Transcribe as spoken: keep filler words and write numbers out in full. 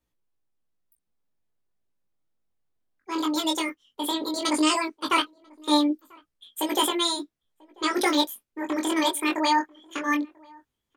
Bueno, también, de hecho, pensé en, en irme a cocinar algo hasta ahora. Eh, soy mucho de hacerme, me hago mucho omelets, me gustan mucho hacer omelets con harto huevo, jamón,